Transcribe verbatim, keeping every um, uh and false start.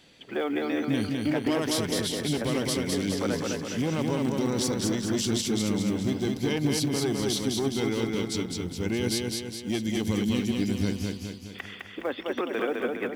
πλέον είναι είναι παράξενο. Για να πάμε τώρα στα δικά σας και να μου πείτε ποια είναι σήμερα η βασική προτεραιότητα της περιφερειάς για την Κεφαλονιά και την Ιθάκη. Η βασική προτεραιότητα